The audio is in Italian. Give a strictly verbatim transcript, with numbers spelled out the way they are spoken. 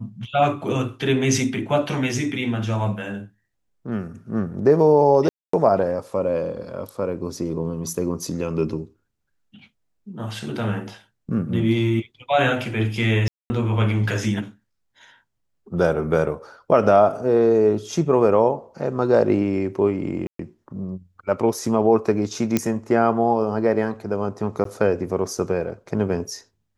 Già eh, tre mesi, pri- quattro mesi prima già va bene. Mm, mm. Devo, devo provare a fare, a fare così come mi stai consigliando tu. No, assolutamente. Mm, mm. Devi provare anche perché dopo paghi un casino. Vero, è vero. Guarda, eh, ci proverò e magari poi mm, la prossima volta che ci risentiamo, magari anche davanti a un caffè, ti farò sapere. Che ne pensi?